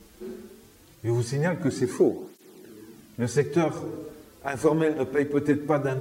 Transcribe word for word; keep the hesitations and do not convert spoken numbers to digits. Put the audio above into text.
Je vous signale que c'est faux. Le secteur informel ne paye peut-être pas d'impôts